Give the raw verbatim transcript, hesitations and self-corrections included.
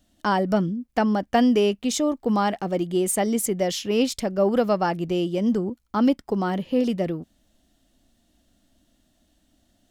Album ತಮ್ಮ ತಂದೆ ಕಿಶೋರ್ ಕುಮಾರ್ ಅವರಿಗೆ ಸಲ್ಲಿಸಿದ ಶ್ರೇಷ್ಠ ಗೌರವವಾಗಿದೆ ಎಂದು ಅಮಿತ್ ಕುಮಾರ್ ಹೇಳಿದರು.